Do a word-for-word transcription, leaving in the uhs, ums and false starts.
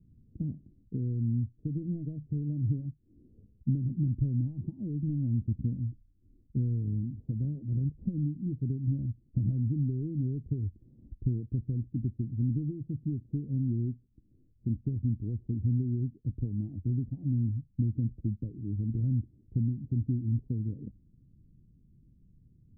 Ja, øh, så det vil jeg godt tale om her. Men, men Paul Meyer har jo ikke nogen organisation. Øh, så hvad, hvordan skal han egentlig for den her? Han har ligesom lovet noget på, på, på falske betingelser, men det ved så direktøren jo ikke, som skal sin bror fri. Han ved jo ikke, at Paul Meyer slet ikke har nogen modstandsgruppe bagved, som det han formentlig som giver indtryk af.